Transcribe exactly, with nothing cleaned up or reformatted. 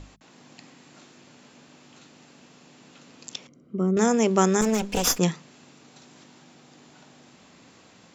бананы бананы песня